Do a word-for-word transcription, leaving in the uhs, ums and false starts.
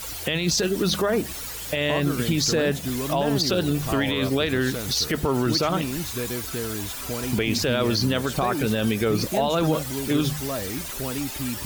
And he said it was great. And he said, all of a sudden, three days later, Skipper resigned. But he said, I was never talking to them. He goes, all I want, it was